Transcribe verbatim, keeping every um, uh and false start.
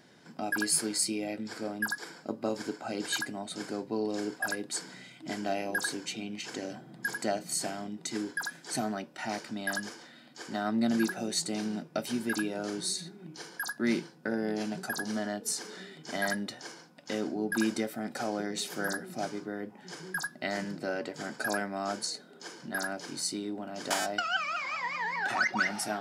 Obviously, see, I'm going above the pipes. You can also go below the pipes. And I also changed the death sound to sound like Pac-Man. Now I'm going to be posting a few videos re er, in a couple minutes, and it will be different colors for Flappy Bird and the different color mods. Now if you see when I die, Pac-Man sound.